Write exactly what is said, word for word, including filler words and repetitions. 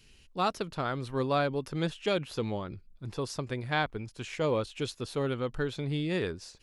Lots of times we're liable to misjudge someone until something happens to show us just the sort of a person he is.